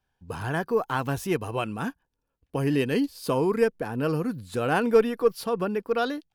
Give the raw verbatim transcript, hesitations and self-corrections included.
भाडाको आवासीय भवनमा पहिले नै सौर्य प्यानलहरू जडान गरिएको छ भन्ने कुराले